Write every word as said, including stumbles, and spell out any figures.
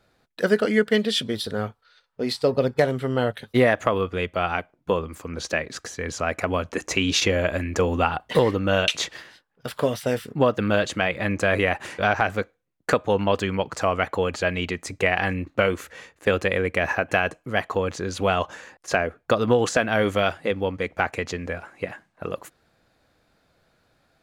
Have they got a European distributor now? Or you still got to get them from America? Yeah, probably, but I bought them from the States because it's like I want the T-shirt and all that, all the merch. Of course, they've... What the merch, mate. And uh, yeah, I have a couple of Modu Mokhtar records I needed to get, and both Filter Iliga Haddad records as well. So got them all sent over in one big package, and uh, yeah, I look